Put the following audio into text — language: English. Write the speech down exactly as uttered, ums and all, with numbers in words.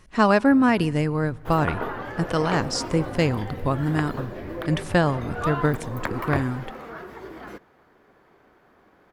However mighty they were of body, at the last they failed upon the mountain, and fell with their burthen to the ground.